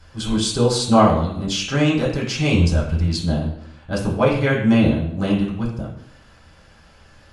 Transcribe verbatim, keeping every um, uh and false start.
who were still snarling and strained at their chains after these men, as the white-haired man landed with them.